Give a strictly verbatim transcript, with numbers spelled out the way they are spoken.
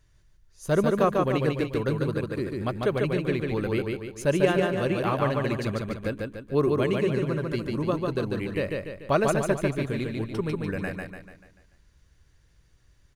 சருமக்காப்பு வணிகத்தைத் தொடங்குவதற்கு மற்ற வணிகங்களைப் போலவே சரியான வரி ஆவணங்களைச் சமர்ப்பித்தல், ஒரு வணிக நிறுவனத்தை உருவாக்குதல் உள்ளிட்ட பல சட்ட தேவைகளில் ஒற்றுமை உள்ளன.